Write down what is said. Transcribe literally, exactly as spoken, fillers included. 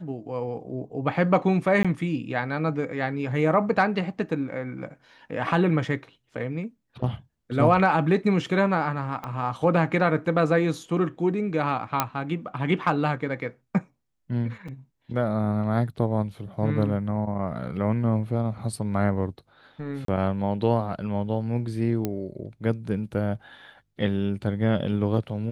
و- و- وبحب اكون فاهم فيه. يعني انا د... يعني هي ربت عندي حته ال... ال... حل المشاكل، فاهمني؟ صح لو صح. انا قابلتني مشكله، انا انا ه- هاخدها كده ارتبها زي سطور الكودينج، ه... ه... هجيب هجيب حلها كده كده. مم. لا انا معاك طبعا في الحوار ده، امم. لان هو لو انه فعلا حصل معايا برضه. امم. فالموضوع الموضوع مجزي، و- وبجد انت الترجمة اللغات عموما